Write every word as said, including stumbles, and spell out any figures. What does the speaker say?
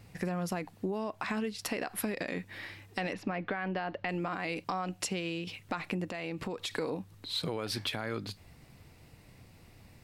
because everyone's like, what, how did you take that photo? And it's my granddad and my auntie back in the day in Portugal. So as a child,